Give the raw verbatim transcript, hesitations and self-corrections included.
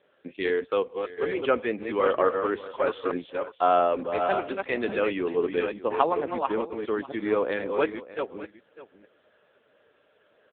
here. So let me jump into our, our first question. Um, I kind of just getting to know you a little bit. So how long have you been with the Story Studio, and what?